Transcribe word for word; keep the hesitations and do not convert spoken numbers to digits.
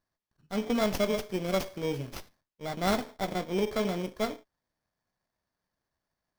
Han començat les primeres pluges. La mar es revoluca una mica